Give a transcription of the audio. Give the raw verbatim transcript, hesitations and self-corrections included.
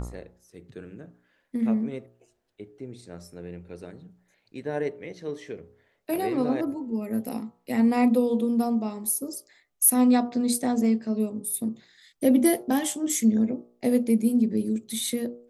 se- sektörümde Hı hı. tatmin et- ettiğim için aslında benim kazancım. İdare etmeye çalışıyorum. Ya Önemli benim de olan da hayatım bu bu arada. Yani nerede olduğundan bağımsız. Sen yaptığın işten zevk alıyor musun? Ya bir de ben şunu düşünüyorum. Evet dediğin gibi yurt dışı